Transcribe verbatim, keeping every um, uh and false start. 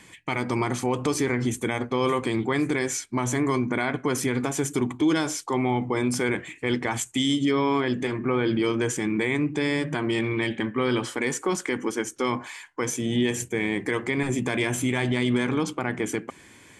Para tomar fotos y registrar todo lo que encuentres, vas a encontrar pues ciertas estructuras como pueden ser el castillo, el templo del dios descendente, también el templo de los frescos, que pues esto pues sí, este, creo que necesitarías ir allá y verlos para que sepas.